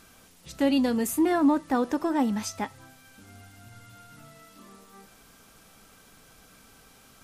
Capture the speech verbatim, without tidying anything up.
一人の娘を持った男がいました。